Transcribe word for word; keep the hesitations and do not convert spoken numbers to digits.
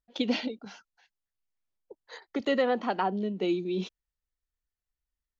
기다리고 그때 되면 다 났는데 이미.